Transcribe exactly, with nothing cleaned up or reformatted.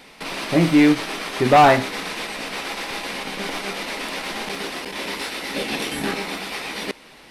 Thank you. Goodbye.